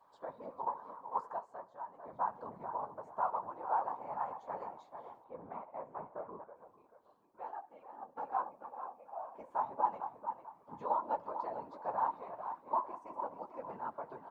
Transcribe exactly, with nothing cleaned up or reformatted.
उसका सच जाने के बाद तो क्या और पछतावा होने वाला है। आई चैलेंज कि मैं ऐसा जरूर करूंगी। मैंने अपने दगा कि साहिबा ने जो अंगद को चैलेंज करा है वो किसी सबूत के बिना पर